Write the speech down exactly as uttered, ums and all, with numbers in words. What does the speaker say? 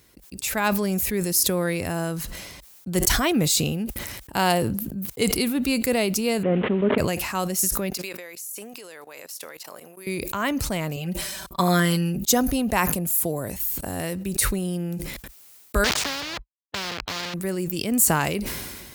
traveling through the story of the time machine, uh, it, it would be a good idea then to look at like how this is going to be a very singular way of storytelling. We, I'm planning on jumping back and forth uh, between Bertram on really the inside